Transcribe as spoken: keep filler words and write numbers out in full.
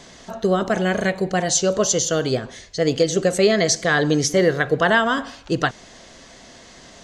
actuar per la recuperació possessòria, és a dir, que ells el que feien és que el ministeri recuperava i per